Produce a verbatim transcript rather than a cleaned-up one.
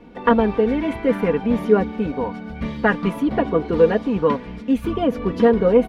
a mantener este servicio activo. Participa con tu donativo y sigue escuchando este